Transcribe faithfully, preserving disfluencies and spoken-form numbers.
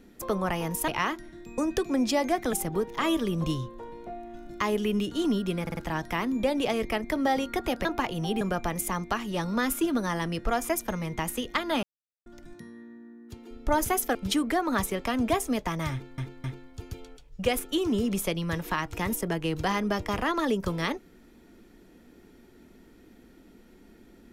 penguraian saya untuk menjaga tersebut air lindi. Air lindi ini dinetralkan dan dialirkan kembali ke T P. Sampah ini di lembapan sampah yang masih mengalami proses fermentasi anaerob. Proses fermentasi juga menghasilkan gas metana. Gas ini bisa dimanfaatkan sebagai bahan bakar ramah lingkungan